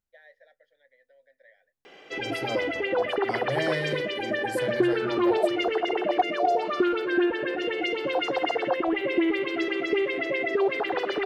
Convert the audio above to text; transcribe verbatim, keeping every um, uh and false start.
ya esa es la persona que yo tengo que entregarle.